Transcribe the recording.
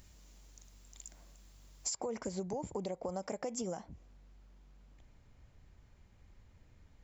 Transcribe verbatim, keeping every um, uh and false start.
сколько зубов у дракона крокодила